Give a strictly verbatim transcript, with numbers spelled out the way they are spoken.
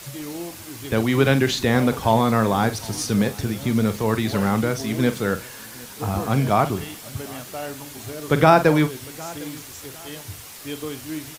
that we would understand the call on our lives to submit to the human authorities around us, even if they're uh, ungodly. But God, that we